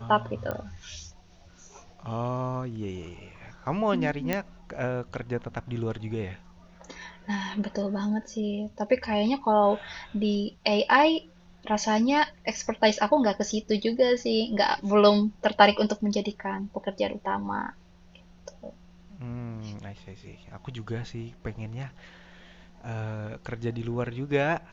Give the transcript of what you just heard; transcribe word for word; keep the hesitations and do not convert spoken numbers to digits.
tetap gitu. Oh iya iya. Kamu mau nyarinya uh, kerja tetap di luar juga ya? Nah, betul banget sih. Tapi kayaknya kalau di A I rasanya expertise aku nggak ke situ juga sih. Nggak, belum tertarik untuk menjadikan pekerjaan utama. Gitu. Hmm, I see, I see. Aku juga sih pengennya uh, kerja di luar juga.